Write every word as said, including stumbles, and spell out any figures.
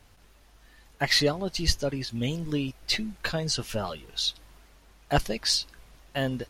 Axiology studies mainly two kinds of values: ethics and